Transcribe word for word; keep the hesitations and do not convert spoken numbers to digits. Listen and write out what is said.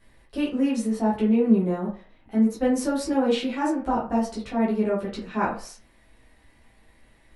Kate leaves this afternoon, you know, and it's been so snowy she hasn't thought best to try to get over to the house.